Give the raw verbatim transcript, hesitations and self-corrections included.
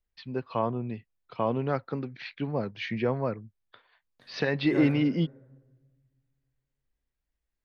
Şimdi Kanuni. Kanuni hakkında bir fikrin var, düşüncen var mı? Sence en iyi ilk... Yani